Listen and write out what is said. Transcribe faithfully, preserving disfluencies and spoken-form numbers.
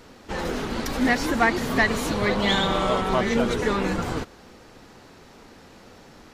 Наши собаки стали сегодня юношпионы.